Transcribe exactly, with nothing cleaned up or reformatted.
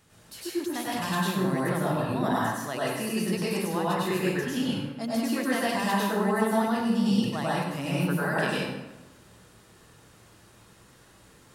two percent cash rewards on what you want, like season tickets to watch your favorite team, and two percent cash rewards on what you need, like paying for parking.